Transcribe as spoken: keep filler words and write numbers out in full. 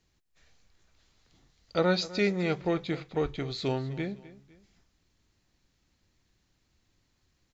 растения против против зомби